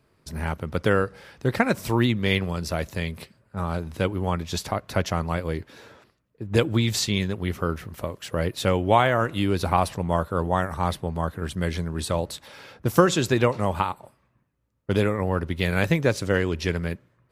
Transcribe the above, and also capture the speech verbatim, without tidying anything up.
doesn't happen. But there, there are kind of three main ones, I think, uh, that we want to just t- touch on lightly that we've seen, that we've heard from folks, right? So why aren't you as a hospital marketer, why aren't hospital marketers measuring the results? The first is they don't know how, or they don't know where to begin. And I think that's a very legitimate